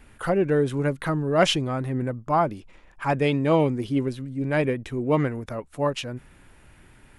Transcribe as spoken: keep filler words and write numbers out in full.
creditors would have come rushing on him in a body, had they known that he was united to a woman without fortune.